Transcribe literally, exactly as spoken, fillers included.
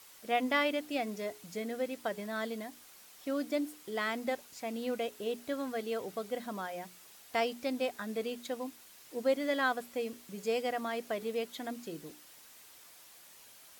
രണ്ടായിരത്തി അഞ്ച് ജനുവരി പതിനാലിന് ഹ്യൂജൻസ് ലാൻഡർ ശനിയുടെ ഏറ്റവും വലിയ ഉപഗ്രഹമായ ടൈറ്റൻ്റെ അന്തരീക്ഷവും ഉപരിതലാവസ്ഥയും വിജയകരമായി പര്യവേക്ഷണം ചെയ്തു.